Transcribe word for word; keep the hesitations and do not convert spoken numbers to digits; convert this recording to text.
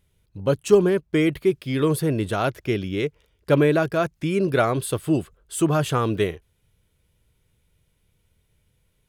बच्चों में पेट के कीड़ों से निजात के लिए कमेला का तीन ग्राम सफ़ूफ सुबह शाम दें।